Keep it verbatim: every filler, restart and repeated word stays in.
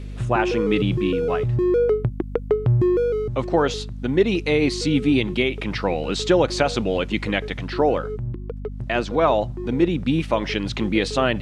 flashing MIDI B light. Of course, the MIDI A, C V, and gate control is still accessible if you connect a controller. As well, the MIDI B functions can be assigned